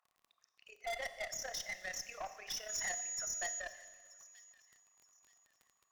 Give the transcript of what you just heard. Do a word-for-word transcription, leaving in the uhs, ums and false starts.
It added that search and rescue operations have been suspended.